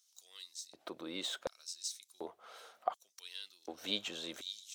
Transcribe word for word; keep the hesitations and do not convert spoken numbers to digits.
coins e tudo isso, cara. Às vezes fico acompanhando vídeos e vídeos